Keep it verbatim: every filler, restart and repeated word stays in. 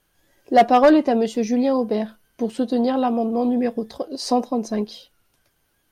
La parole est à Monsieur Julien Aubert, pour soutenir l'amendement numéro cent trente-cinq.